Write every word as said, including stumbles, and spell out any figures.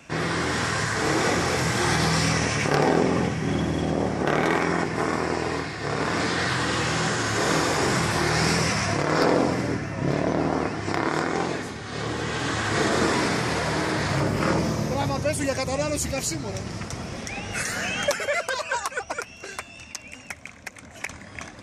Πέσου για κατανάλωση καυσίμου, ρε.